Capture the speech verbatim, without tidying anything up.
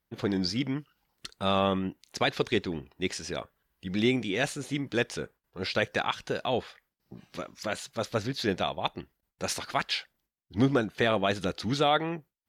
von den sieben ähm, Zweitvertretungen nächstes Jahr. Die belegen die ersten sieben Plätze. Und dann steigt der achte auf. Was, was, was willst du denn da erwarten? Das ist doch Quatsch. Das muss man fairerweise dazu sagen.